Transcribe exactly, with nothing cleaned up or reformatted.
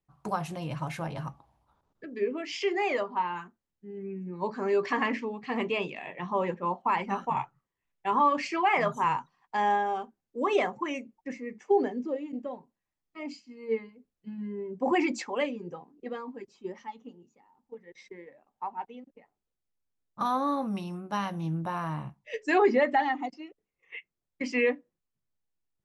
不管室内也好，室外也好。就比如说室内的话，嗯，我可能有看看书、看看电影儿，然后有时候画一下画儿。然后室外的话，呃，我也会就是出门做运动，但是嗯，不会是球类运动，一般会去 hiking 一下，或者是滑滑冰这样。哦，明白明白。所以我觉得咱俩还是就是